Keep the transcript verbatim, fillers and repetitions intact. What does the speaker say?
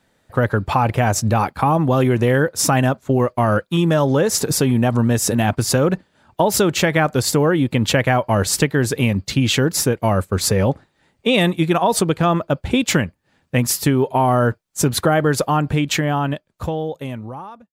record podcast dot com. While you're there, sign up for our email list so you never miss an episode. Also, check out the store. You can check out our stickers and t-shirts that are for sale. And you can also become a patron thanks to our subscribers on Patreon, Cole and Rob.